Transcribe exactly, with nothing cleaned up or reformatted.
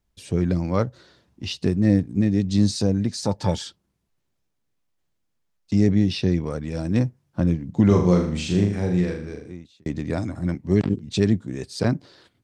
söylem var. İşte ne ne de cinsellik satar diye bir şey var yani. Hani global bir şey her yerde şeydir yani hani böyle içerik üretsen